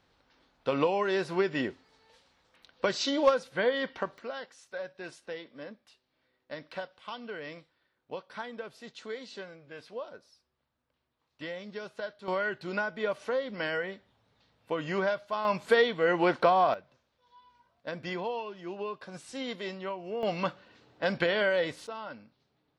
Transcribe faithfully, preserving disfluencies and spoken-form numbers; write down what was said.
The Lord is with you. But she was very perplexed at this statement and kept pondering what kind of situation this was. The angel said to her, "Do not be afraid, Mary, for you have found favor with God. And behold, you will conceive in your womb and bear a son,